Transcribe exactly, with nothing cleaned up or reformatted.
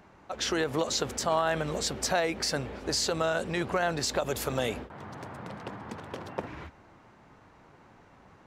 Luxury of lots of time and lots of takes, and there's some uh, new ground discovered for me.